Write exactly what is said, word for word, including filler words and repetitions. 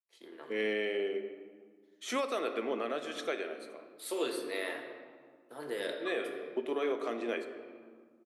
えー、塩畑さんだってもうななじゅう近いじゃないですか。そうですね。なんでね、衰えは感じないですか？